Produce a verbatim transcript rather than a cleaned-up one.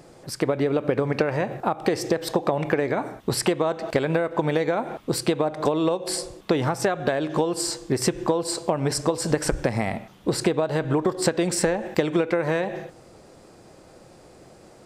उसके बाद ये वाला पेडोमीटर है, आपके स्टेप्स को काउंट करेगा। उसके बाद कैलेंडर आपको मिलेगा। उसके बाद कॉल लॉग्स, तो यहाँ से आप डायल कॉल्स, रिसीव कॉल्स और मिस कॉल्स देख सकते हैं। उसके बाद है ब्लूटूथ सेटिंग्स है, कैलकुलेटर है,